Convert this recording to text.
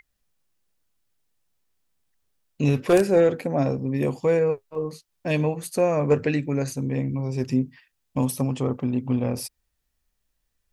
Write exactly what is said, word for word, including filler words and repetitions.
Después, a ver qué más, videojuegos. A mí me gusta ver películas también, no sé si a ti me gusta mucho ver películas.